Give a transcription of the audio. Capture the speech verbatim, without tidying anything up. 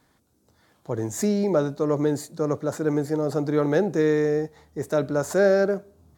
Por encima de todos los, todos los placeres mencionados anteriormente está el placer